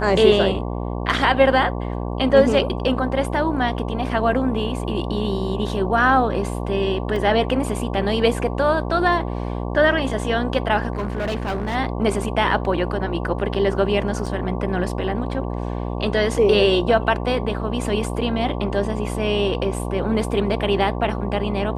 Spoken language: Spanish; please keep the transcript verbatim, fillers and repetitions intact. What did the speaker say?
Ah, sí, eh, soy. Ajá, ¿verdad? Entonces uh-huh. encontré esta UMA que tiene jaguarundis y, y dije, wow, este, pues a ver qué necesita, ¿no? Y ves que todo, toda, toda organización que trabaja con flora y fauna necesita apoyo económico porque los gobiernos usualmente no los pelan mucho. Entonces sí. eh, yo aparte de hobby soy streamer, entonces hice este, un stream de caridad para juntar dinero